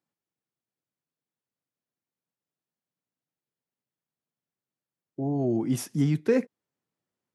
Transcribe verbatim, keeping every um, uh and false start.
Uh, y s y ustedes